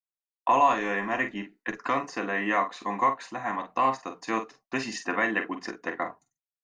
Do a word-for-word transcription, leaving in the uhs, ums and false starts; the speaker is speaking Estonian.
Alajõe märgib, et kantselei jaoks on kaks lähemat aastat seotud tõsiste väljakutsetega.